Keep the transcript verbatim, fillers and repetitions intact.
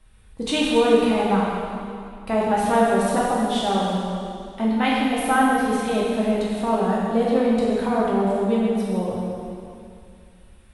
The chief warrior came up, gave my slaver a slap on the shoulder, and making a sign with his head for her to follow, led her into the corridor of the women's ward.